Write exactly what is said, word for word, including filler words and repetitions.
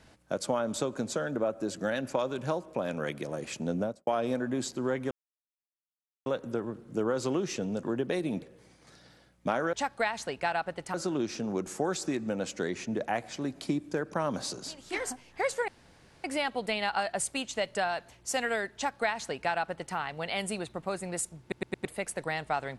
That's why I'm so concerned about this grandfathered health plan regulation, and that's why I introduced the, regula the, the resolution that we're debating. My Chuck Grassley got up at the top. Resolution would force the administration to actually keep their promises. Here's, here's for example, Dana, a, a speech that uh, Senator Chuck Grassley got up at the time when Enzi was proposing this bill to fix the grandfathering